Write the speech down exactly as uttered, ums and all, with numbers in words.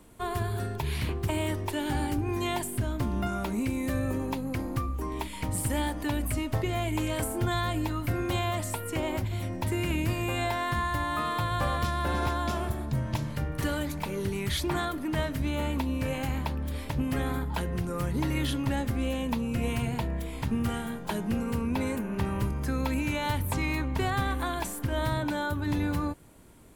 Это не со мною, зато теперь я знаю, вместе ты и я. Только лишь на мгновение, на одно лишь мгновение, на одну минуту я тебя остановлю.